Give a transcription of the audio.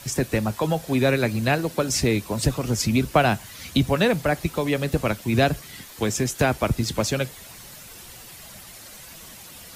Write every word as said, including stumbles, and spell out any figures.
este tema, cómo cuidar el aguinaldo, cuáles eh, consejos recibir para y poner en práctica, obviamente, para cuidar pues esta participación